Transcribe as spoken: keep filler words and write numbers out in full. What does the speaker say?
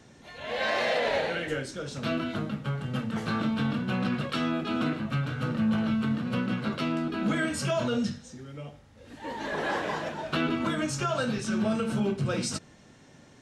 There you go, Scottish song. We're in Scotland. See, we're not. We're in Scotland. It's a wonderful place.